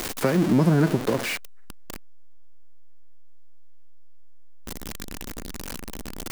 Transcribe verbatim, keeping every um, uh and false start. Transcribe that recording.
فاهم؟ المطره هناك ما بتقفش.